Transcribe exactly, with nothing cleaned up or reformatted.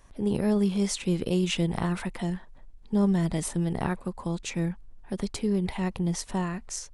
In the early history of Asia and Africa, nomadism and agriculture are the two antagonist facts.